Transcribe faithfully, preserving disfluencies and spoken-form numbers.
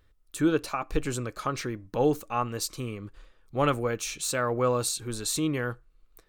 two of the top pitchers in the country, both on this team, one of which, Sarah Willis, who's a senior,